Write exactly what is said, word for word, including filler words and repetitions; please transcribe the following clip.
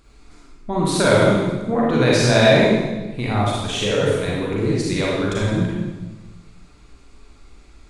"And so, what do they say?" he asked the sheriff languidly as the elk returned.